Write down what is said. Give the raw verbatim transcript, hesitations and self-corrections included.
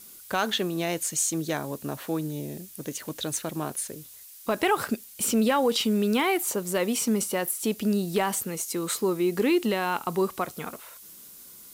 Как же меняется семья вот на фоне вот этих вот трансформаций? Во-первых, семья очень меняется в зависимости от степени ясности условий игры для обоих партнеров.